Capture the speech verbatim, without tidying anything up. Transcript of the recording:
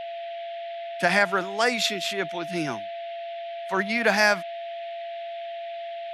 to have relationship with Him, for you to have